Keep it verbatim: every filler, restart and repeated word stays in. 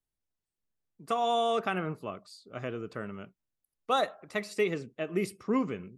It's all kind of in flux ahead of the tournament. But Texas State has at least proven